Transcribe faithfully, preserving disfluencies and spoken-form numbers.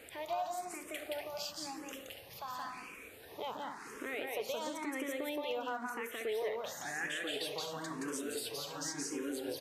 How does the torch make fire? Yeah. yeah. Alright, right, so Dan's going to explain to you how this actually works. I actually explained to Elizabeth.